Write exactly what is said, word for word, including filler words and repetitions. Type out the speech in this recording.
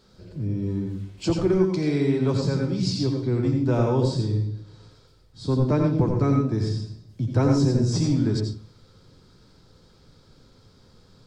Eh, yo creo que los servicios que brinda O C E son tan importantes y tan sensibles